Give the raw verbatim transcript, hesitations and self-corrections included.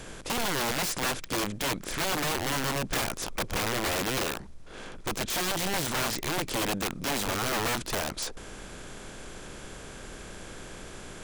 Tina Lewis left gave Duke three lightning little pats upon the right ear, but the change in his voice indicated that these were not love taps.